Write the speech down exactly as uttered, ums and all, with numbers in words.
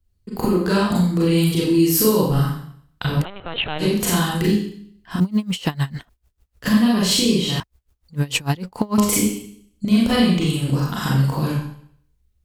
Kuruga omu burengye bw'eizooba abamwe nibajwara ebitambi hamwe n'emishanana kandi abashaija nibajwara ekooti n'empare ndaingwa aha mikoro.